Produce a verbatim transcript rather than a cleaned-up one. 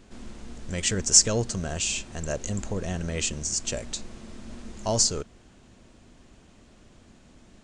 Make sure it's a skeletal mesh and that import animations is checked. Also,